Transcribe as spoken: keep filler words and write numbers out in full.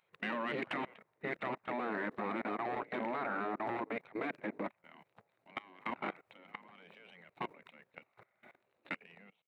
Yeah, right. You talked, you talked to Larry about it. I don't want to get a letter. I don't want to be commended, but... No. Well, now, how about, uh, how about his using it publicly? Could, could he use